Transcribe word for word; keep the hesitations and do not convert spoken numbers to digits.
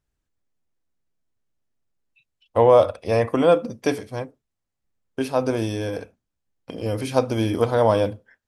هو يعني كلنا بنتفق، فاهم؟ مفيش حد بي يعني مفيش حد بيقول حاجة معينة.